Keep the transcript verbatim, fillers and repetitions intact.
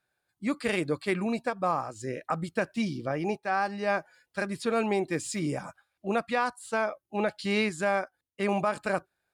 Io credo che l'unità base abitativa in Italia tradizionalmente sia una piazza, una chiesa e un bar trattato.